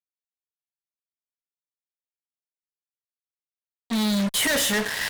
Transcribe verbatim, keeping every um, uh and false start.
嗯，确实，